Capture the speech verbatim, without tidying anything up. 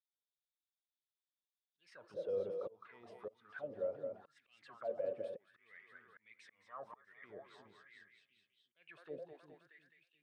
This episode of Cokay's Frozen Tundra is sponsored by Badger State Brewing, who makes some of our favorite beers. Badger State